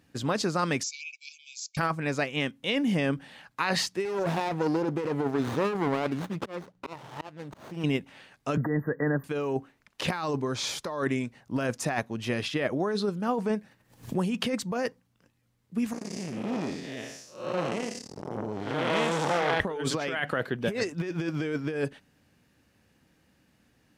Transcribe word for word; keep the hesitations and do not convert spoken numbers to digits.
as much as I'm excited, as confident as I am in him, I still have a little bit of a reserve around it just because I haven't seen it against an N F L caliber starting left tackle just yet. Whereas with Melvin, when he kicks butt, we've pros like track record. The the the, the